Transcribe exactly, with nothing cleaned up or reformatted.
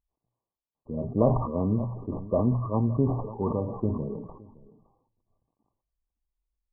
Der Blattrand ist ganzrandig oder schimmelig.